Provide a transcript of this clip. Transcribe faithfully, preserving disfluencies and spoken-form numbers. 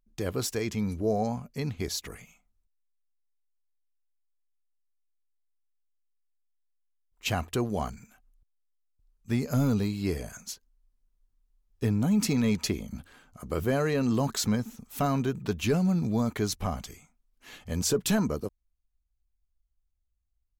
Devastating war in history. Chapter one. The Early Years. In nineteen eighteen, a Bavarian locksmith founded the German Workers' Party. In September, the